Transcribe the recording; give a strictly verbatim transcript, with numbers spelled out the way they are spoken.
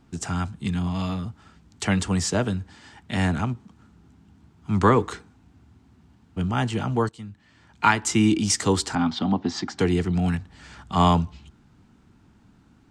the time, you know, uh, turned twenty-seven, and I'm I'm broke. But mind you, I'm working I T East Coast time, so I'm up at six thirty every morning. Um,